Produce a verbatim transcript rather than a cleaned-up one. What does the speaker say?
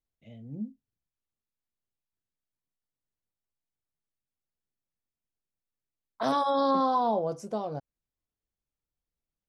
n 哦，我知道了。